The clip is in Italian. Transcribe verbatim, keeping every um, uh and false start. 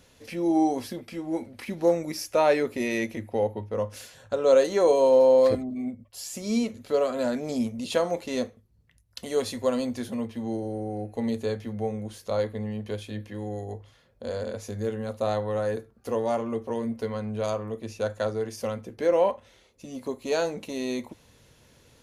Più, sì, più, più buon guistaio che, che cuoco, però. Allora, io Sì. mm, sì, però eh, nì, diciamo che io sicuramente sono più come te, più buon gustaio, quindi mi piace di più eh, sedermi a tavola e trovarlo pronto e mangiarlo, che sia a casa o al ristorante. Però ti dico che anche